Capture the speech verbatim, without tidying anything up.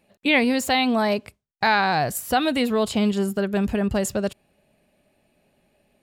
you know, he was saying like uh, some of these rule changes that have been put in place by the